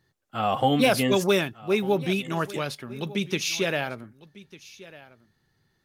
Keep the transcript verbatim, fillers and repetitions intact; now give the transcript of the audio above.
Uh, home yes, against, we'll win. Uh, we will beat Northwestern. We'll beat the shit out of them. We'll beat the shit out of them.